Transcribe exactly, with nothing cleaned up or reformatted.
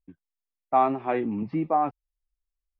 但係唔知巴士